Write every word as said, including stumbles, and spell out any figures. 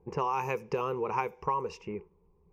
until I have done what I have promised you.